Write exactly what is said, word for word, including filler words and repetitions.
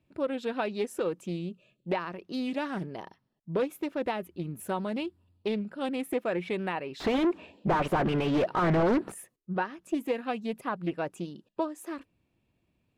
پروژه های صوتی در ایران. با استفاده از این سامانه امکان سفارش نریشن در زمینه آنونس و تیزرهای تبلیغاتی با سر